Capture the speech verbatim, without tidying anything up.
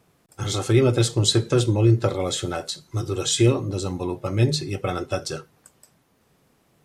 Ens referim a tres conceptes molt interrelacionats: maduració, desenvolupaments i aprenentatge.